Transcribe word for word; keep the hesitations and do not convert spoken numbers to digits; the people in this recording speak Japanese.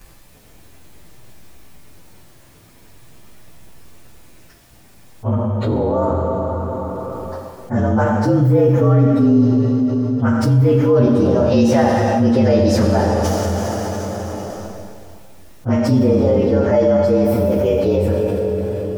本当はあのマッキンゼークオリティマッキンゼークオリティの弊社向けのエディションがあるんです。マッキンゼーによる業界の経営戦略や経営組織